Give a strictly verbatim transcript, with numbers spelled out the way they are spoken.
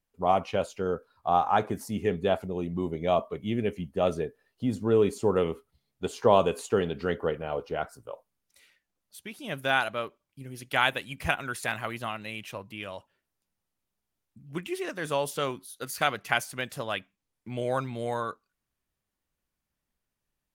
Rochester. Uh, I could see him definitely moving up, but even if he doesn't, he's really sort of the straw that's stirring the drink right now at Jacksonville. Speaking of that, about, you know, he's a guy that you can't understand how he's on an N H L deal. Would you say that there's also, it's kind of a testament to like more and more